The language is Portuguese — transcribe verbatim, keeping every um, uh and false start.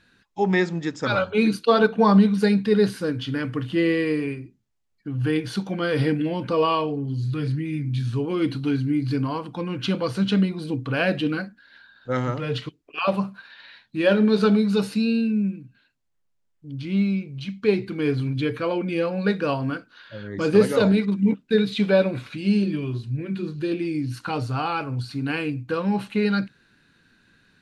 Ou mesmo dia de Cara, a semana? minha história com amigos é interessante, né? Porque vem isso como é, remonta lá aos dois mil e dezoito, dois mil e dezenove, quando eu tinha bastante amigos no prédio, né? No Aham. prédio que eu morava. E eram meus amigos assim, de, de peito mesmo, de aquela união legal, né? É, isso Mas que é esses legal. amigos, muitos deles tiveram filhos, muitos deles casaram-se, né? Então eu fiquei